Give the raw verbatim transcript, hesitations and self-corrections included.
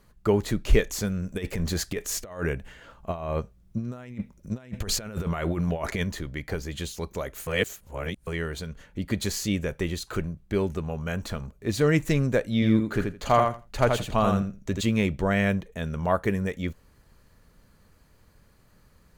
go-to kits and they can just get started. Uh, ninety percent of them I wouldn't walk into because they just looked like failures, and you could just see that they just couldn't build the momentum. Is there anything that you, you could, could talk touch, touch upon the Jing'e brand and the marketing that you've